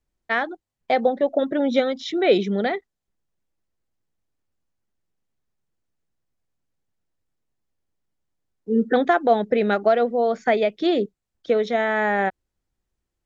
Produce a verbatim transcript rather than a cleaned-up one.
É bom que eu compre um dia antes mesmo, né? Então tá bom, prima. Agora eu vou sair aqui, que eu já